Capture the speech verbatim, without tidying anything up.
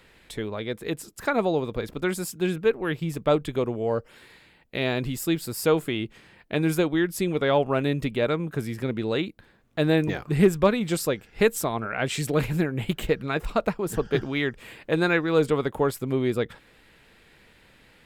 too. Like it's it's it's kind of all over the place. But there's this there's a bit where he's about to go to war, and he sleeps with Sophie, and there's that weird scene where they all run in to get him because he's gonna be late. And then yeah. his buddy just like hits on her as she's laying there naked. And I thought that was a bit weird. And then I realized over the course of the movie, he's like,